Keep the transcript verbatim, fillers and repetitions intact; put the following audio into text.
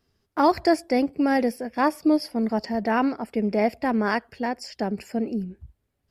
Auch das Denkmal des Erasmus von Rotterdam auf dem Delfter Marktplatz stammt von ihm.